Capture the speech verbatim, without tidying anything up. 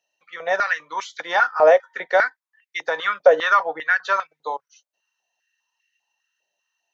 Pioner de la indústria elèctrica i tenia un taller de bobinatge de motors.